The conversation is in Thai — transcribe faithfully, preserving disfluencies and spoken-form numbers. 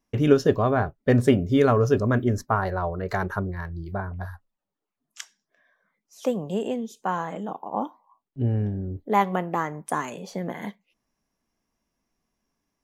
ที่รู้สึกว่าแบบเป็นสิ่งที่เรารู้สึกว่ามันอินสไปร์เราในการทำงานนี้บ้างป่ะสิ่งที่อินสไปร์หรออืมแรงบันดาลใจใช่ไหม